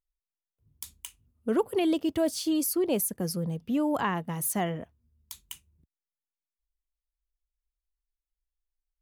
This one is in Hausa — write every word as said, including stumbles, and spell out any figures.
Rukunin likitoci su ne suka zo na biyu a gasar.